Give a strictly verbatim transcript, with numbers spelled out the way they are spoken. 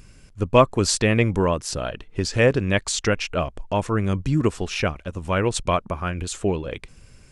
The buck was standing broadside, his head and neck stretched up, offering a beautiful shot at the vital spot behind his foreleg.